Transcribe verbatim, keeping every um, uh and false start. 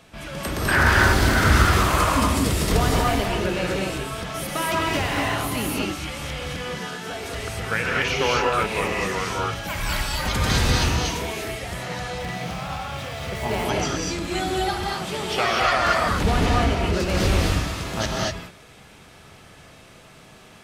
One enemy remaining. Spike down. C. Random short, short, short, short. Shot. One enemy remaining.